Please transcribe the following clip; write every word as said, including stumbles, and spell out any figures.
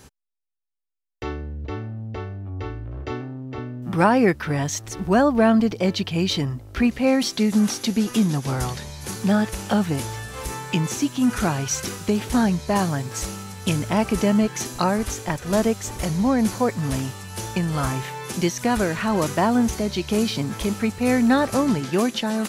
Briarcrest's well-rounded education prepares students to be in the world, not of it. In seeking Christ, they find balance in academics, arts, athletics, and more importantly, in life. Discover how a balanced education can prepare not only your child